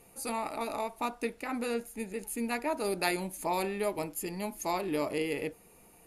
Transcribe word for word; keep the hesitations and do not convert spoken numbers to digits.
Sono- ho, ho fatto il cambio del, del sindacato, dai un foglio, consegni un foglio e,